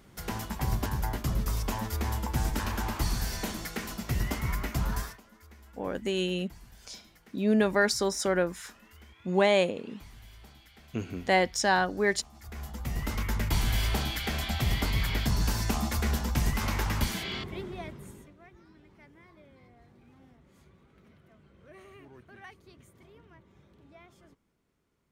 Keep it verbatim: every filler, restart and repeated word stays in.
Or the universal sort of way mm-hmm. that uh, we're... T-